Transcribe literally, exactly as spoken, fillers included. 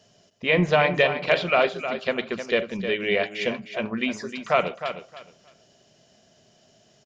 The enzyme then catalyzes the chemical step in the reaction and releases the product.